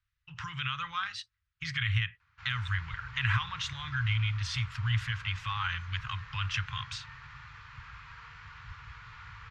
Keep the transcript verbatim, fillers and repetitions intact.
proven otherwise, he's going to hit everywhere. And how much longer do you need to see three fifty-five with a bunch of pumps?